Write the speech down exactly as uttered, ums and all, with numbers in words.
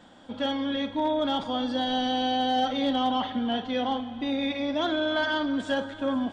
تملكون خزائن رحمة ربي إذا لأمسكتم